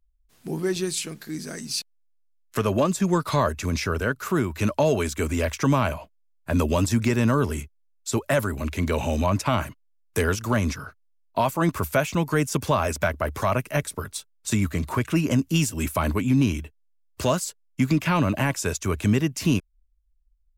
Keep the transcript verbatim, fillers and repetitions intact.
Mauvaise gestion crise haïtienne. For the ones who work hard to ensure their crew can always go the extra mile, and the ones who get in early so everyone can go home on time, there's Grainger, offering professional-grade supplies backed by product experts so you can quickly and easily find what you need. Plus, you can count on access to a committed team.